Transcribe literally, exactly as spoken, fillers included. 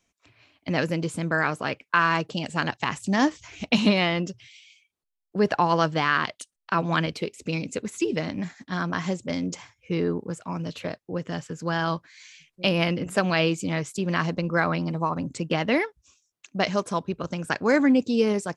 And that was in December. I was like, I can't sign up fast enough. And with all of that, I wanted to experience it with Stephen, um, my husband, who was on the trip with us as well. And in some ways, you know, Steve and I have been growing and evolving together, but he'll tell people things like, wherever Nikki is, like,